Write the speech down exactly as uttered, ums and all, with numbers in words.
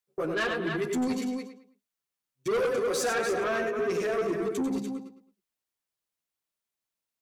ko natɓe bituuji jooɗi ko saaje maani ɗuɗi heewde bituuji